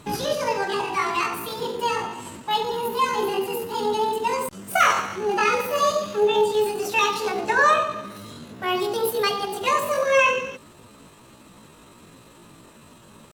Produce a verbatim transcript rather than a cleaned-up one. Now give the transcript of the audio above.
Usually we'll get the dog up, see him down, waving his tail, he's anticipating getting to go. So, Madame say, I'm going to use a distraction of the door, where he thinks he might get to go somewhere.